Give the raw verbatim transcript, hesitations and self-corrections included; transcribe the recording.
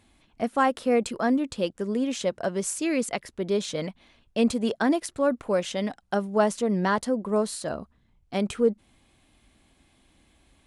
if I cared to undertake the leadership of a serious expedition into the unexplored portion of western Mato Grosso, and to